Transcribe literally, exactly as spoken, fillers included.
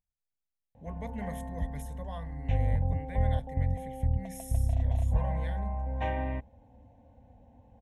والبطن مفتوح. بس طبعا آه، كنت دايما اعتمادي في الفتنس مؤخرا يعني